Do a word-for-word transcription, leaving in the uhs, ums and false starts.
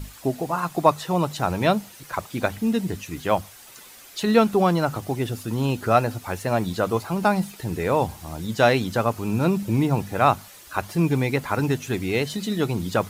꼬박꼬박 채워넣지 않으면 갚기가 힘든 대출이죠. 칠 년 동안이나 갖고 계셨으니 그 안에서 발생한 이자도 상당했을 텐데요. 이자에 이자가 붙는 복리 형태라 같은 금액의 다른 대출에 비해 실질적인 이자